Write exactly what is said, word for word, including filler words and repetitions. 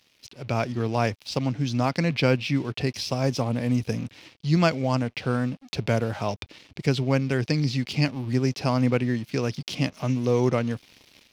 about your life, someone who's not going to judge you or take sides on anything, you might want to turn to BetterHelp, because when there are things you can't really tell anybody or you feel like you can't unload on your